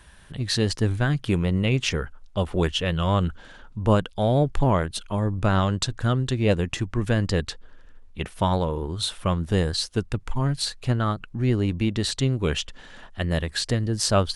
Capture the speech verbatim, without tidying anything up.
Exists a vacuum in nature, of which anon, but all parts are bound to come together to prevent it. It follows from this that the parts cannot really be distinguished, and that extended substance